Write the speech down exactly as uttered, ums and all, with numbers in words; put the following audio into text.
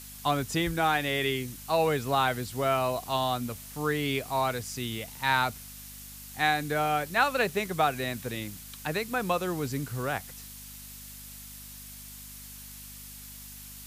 on the Team nine eighty, always live as well on the free Odyssey app. And uh, now that I think about it, Anthony, I think my mother was incorrect.